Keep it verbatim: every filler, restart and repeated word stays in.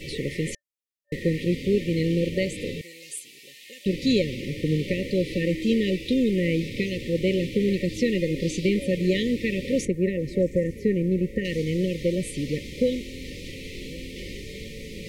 sull'offensiva contro i curdi nel nord-est della Siria. La Turchia ha comunicato Fahrettin Altun, il capo della comunicazione della presidenza di Ankara, proseguirà la sua operazione militare nel nord della Siria con